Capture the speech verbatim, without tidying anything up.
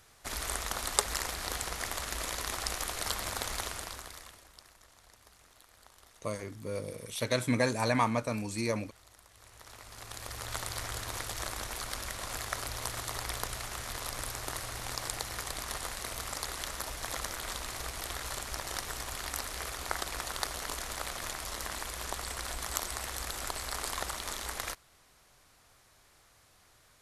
طيب آه، شغال في مجال الاعلام عامه، مذيع مج...